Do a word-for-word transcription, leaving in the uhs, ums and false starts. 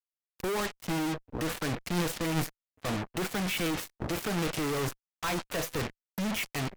forty different P S As from different shapes, different materials. I tested each and